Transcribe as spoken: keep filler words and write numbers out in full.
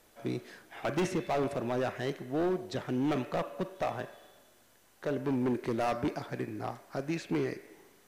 हदीस पाक में फरमाया है कि वो जहन्नम का कुत्ता है, कल्बुम मिन किलाबि अहलिन नार, हदीस में है।